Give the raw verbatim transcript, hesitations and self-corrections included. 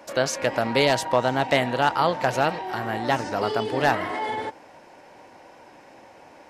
que també es poden aprendre al casal en el llarg de la temporada.